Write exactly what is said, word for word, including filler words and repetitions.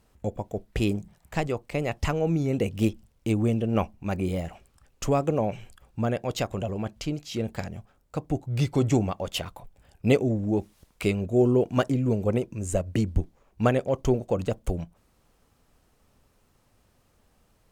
okwako piny ka jo Kenya tang'o miendegi e wendno magihero. Twagno mane ochako ndalo matin chien kanyo kapok giko juma ochako ne owuok e ngolo ma iluongo ni Mzabibu mane otung kod jathum